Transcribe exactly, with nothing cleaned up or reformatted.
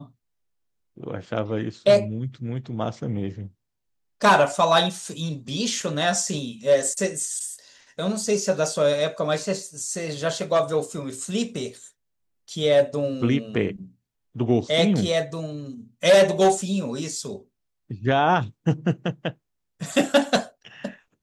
Eu achava isso É, muito, muito massa mesmo. cara, falar em, em bicho, né? Assim, é, cê- cê- eu não sei se é da sua época, mas você já chegou a ver o filme Flipper, que é de Flipper, um. do É que golfinho? é de um. É do golfinho, isso. Já,